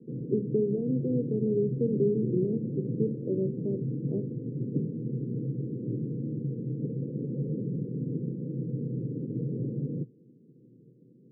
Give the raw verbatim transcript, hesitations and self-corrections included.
Is the younger generation doing enough to keep the record up?